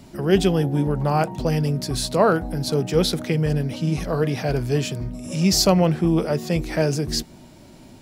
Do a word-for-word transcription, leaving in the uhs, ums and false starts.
Originally, we were not planning to start, and so Joseph came in and he already had a vision. He's someone who I think has experience